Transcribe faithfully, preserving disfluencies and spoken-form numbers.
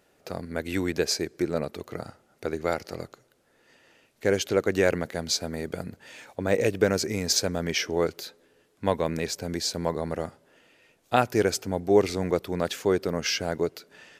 meg júj, de szép pillanatokra, pedig vártalak. Kerestelek a gyermekem szemében, amely egyben az én szemem is volt. Magam néztem vissza magamra. Átéreztem a borzongató nagy folytonosságot,